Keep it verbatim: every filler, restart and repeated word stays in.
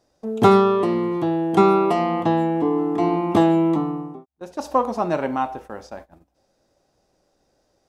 Let's just focus on the remate for a second.